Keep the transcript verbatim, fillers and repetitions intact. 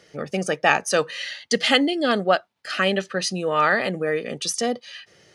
or things like that. So depending on what kind of person you are and where you're interested,